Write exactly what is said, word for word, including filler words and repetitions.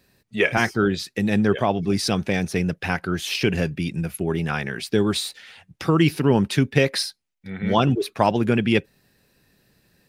Yes. Packers, and then there are yeah. probably some fans saying the Packers should have beaten the forty-niners. There was Purdy threw them two picks. Mm-hmm. One was probably going to be a